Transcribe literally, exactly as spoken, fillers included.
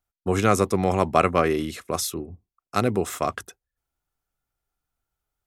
Možná za to mohla barva jejich vlasů. A nebo fakt,